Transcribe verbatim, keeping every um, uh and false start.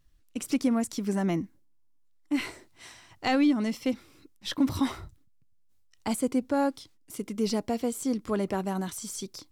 Expliquez-moi ce qui vous amène. Ah oui, en effet, je comprends. À cette époque, c'était déjà pas facile pour les pervers narcissiques.